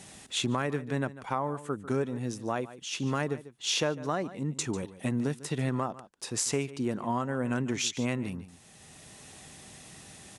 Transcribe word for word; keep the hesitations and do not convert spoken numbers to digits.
She might have been a power for good in his life. She might have shed light into it and lifted him up to safety and honor and understanding.